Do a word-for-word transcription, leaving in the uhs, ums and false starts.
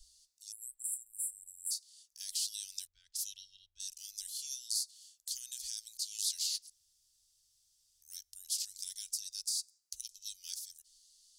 actually on their back foot a little bit, on their heels, kind of having to use their strength, right, brute strength. And I gotta tell you, that's probably my favorite.